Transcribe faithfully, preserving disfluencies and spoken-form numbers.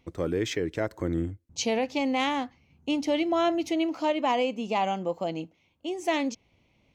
مطالعه شرکت کنیم؟ چرا که نه؟ اینطوری ما هم میتونیم کاری برای دیگران بکنیم. این زنجیره